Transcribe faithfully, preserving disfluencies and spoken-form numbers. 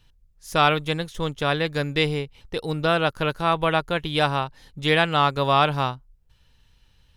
सार्वजनक शौचालय गंदे हे ते उं'दा रक्ख-रखाऽ बड़ा घटिया हा जेह्ड़ा नागवार हा।